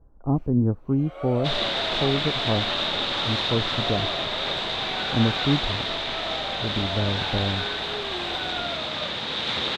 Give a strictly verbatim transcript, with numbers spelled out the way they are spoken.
Up in your free forest, hold it hard and close to death, and the treetops will be very bare.